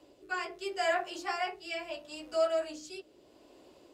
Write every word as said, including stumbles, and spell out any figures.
बात की तरफ इशारा किया है कि दोनों ऋषि